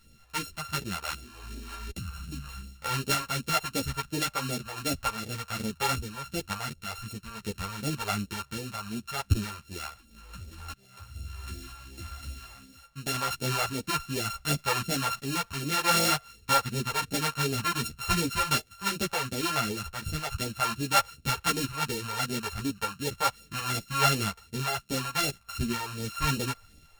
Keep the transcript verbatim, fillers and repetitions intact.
esta jornada. En cuanto al tráfico, se circula con normalidad por la red de carreteras de nuestra comarca, así se tiene que poner el volante, tenga mucha prudencia. Vamos con las noticias, actualizamos en la primera hora, tráfico por el coronavirus siguen siendo ciento cuarenta y una las personas que han fallecido por el mismo en el área de salud del Bierzo y Maciana. En la actualidad siguen siendo